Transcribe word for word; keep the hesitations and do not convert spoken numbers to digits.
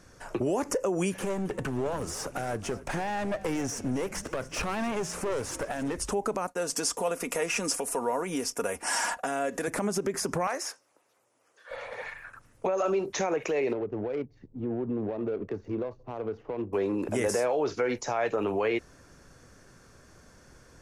What a weekend it was. Uh, Japan is next, but China is first. And let's talk about those disqualifications for Ferrari yesterday. Uh, did it come as a big surprise? Well, I mean, Charles Leclerc, you know, with the weight, you wouldn't wonder because he lost part of his front wing. Yes. And they're always very tight on the weight.